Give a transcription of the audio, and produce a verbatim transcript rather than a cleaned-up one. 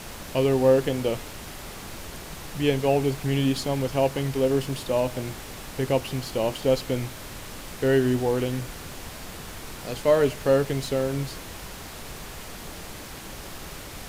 other work and to be involved with the community some with helping deliver some stuff and pick up some stuff. So that's been very rewarding. As far as prayer concerns,